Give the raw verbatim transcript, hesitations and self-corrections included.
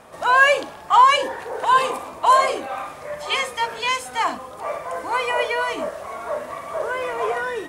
Oi, oi, oi, oi! Fiesta, fiesta! Oi, oi, oi! Oi, oi, oi!